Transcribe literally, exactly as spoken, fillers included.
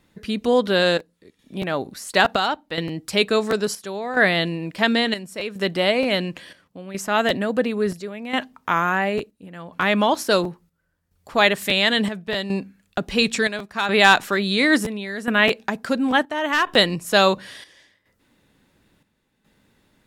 people to, you know, step up and take over the store and come in and save the day. And when we saw that nobody was doing it, I, you know, I'm also quite a fan and have been a patron of Caveat for years and years, and I, I couldn't let that happen. So